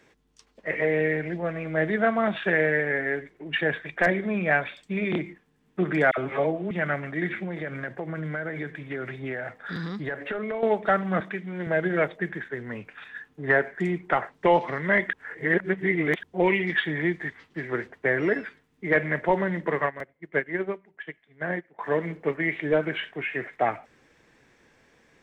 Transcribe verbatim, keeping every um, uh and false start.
Ε, λοιπόν, η ημερίδα μας ε, ουσιαστικά είναι η αρχή του διαλόγου για να μιλήσουμε για την επόμενη μέρα για τη γεωργία. Mm-hmm. Για ποιο λόγο κάνουμε αυτή την ημερίδα αυτή τη στιγμή? Γιατί ταυτόχρονα όλη η συζήτηση στις Βρυξέλλες για την επόμενη προγραμματική περίοδο που ξεκινάει του χρόνου το δύο χιλιάδες είκοσι επτά.